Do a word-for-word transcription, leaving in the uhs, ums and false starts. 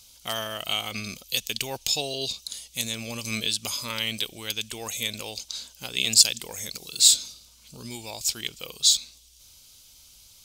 are um, at the door pull, and then one of them is behind where the door handle, uh, the inside door handle is. Remove all three of those.